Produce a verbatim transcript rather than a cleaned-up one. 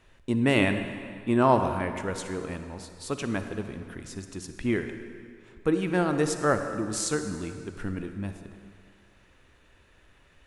In man, in all the higher terrestrial animals, such a method of increase has disappeared. But even on this earth, it was certainly the primitive method.